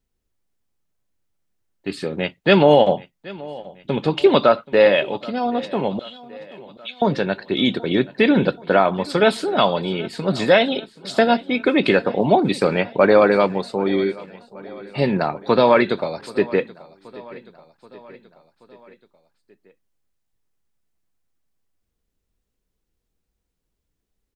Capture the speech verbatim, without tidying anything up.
ですよね。でも、でも時も経って沖縄の人ももう日本じゃなくていいとか言ってるんだったら、もうそれは素直にその時代に従っていくべきだと思うんですよね。我々がもうそういう変なこだわりとかが捨てて。